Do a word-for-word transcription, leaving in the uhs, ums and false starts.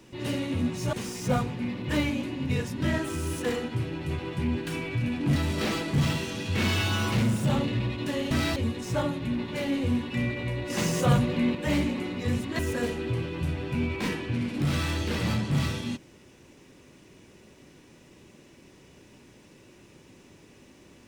Something is missing. Something, something, something is missing.